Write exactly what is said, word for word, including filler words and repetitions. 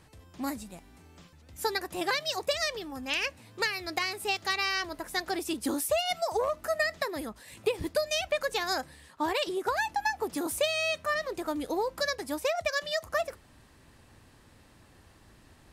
マジで。そう、なんか手紙、お手紙もね、まあ、あの、男性からもたくさん来るし、女性も多くなったのよ。で、ふとね、ペコちゃん、あれ、意外となんか女性からの手紙多くなった。女性は手紙よく書いてく